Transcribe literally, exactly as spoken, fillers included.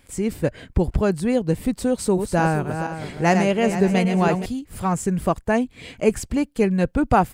pour produire de futurs sauveteurs. La mairesse de Maniwaki, Francine Fortin, explique qu'elle ne peut pas